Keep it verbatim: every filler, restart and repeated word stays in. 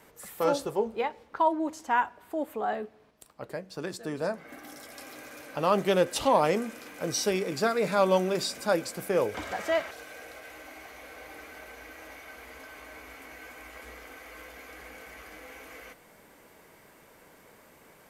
first full, of all? Yeah, cold water tap, full flow. Okay, so let's do that. And I'm going to time and see exactly how long this takes to fill. That's it.